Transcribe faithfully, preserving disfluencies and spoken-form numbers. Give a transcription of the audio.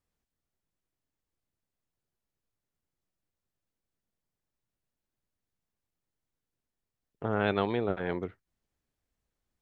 Ah, não me lembro.